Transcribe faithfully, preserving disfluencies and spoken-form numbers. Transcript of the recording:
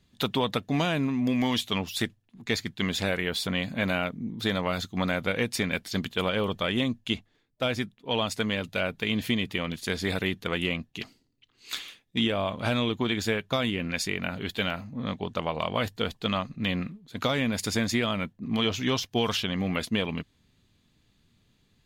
Tuota, kun mä en muistanut sit keskittymishäiriössäni enää siinä vaiheessa, kun mä näitä etsin, että sen pitää olla euro tai jenkki, tai sitten ollaan sitä mieltä, että Infinity on itse asiassa ihan riittävä jenkki. Ja hän oli kuitenkin se Cayenne siinä yhtenä tavallaan vaihtoehtona, niin se Cayennesta sen sijaan, että jos, jos Porsche, niin mun mielestä mieluummin